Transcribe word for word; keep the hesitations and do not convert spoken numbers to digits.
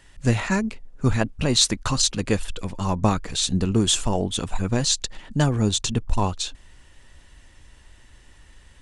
The hag, who had placed the costly gift of our Bacchus in the loose folds of her vest, now rose to depart.